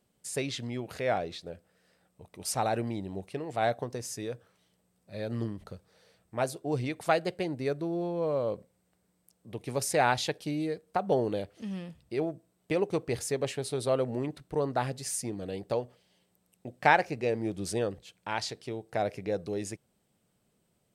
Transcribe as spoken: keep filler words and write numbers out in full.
seis mil reais, né? O, o salário mínimo, o que não vai acontecer é, nunca. Mas o rico vai depender do, do que você acha que tá bom, né? Uhum. Eu, pelo que eu percebo, as pessoas olham muito pro andar de cima, né? Então, o cara que ganha mil e duzentos acha que o cara que ganha dois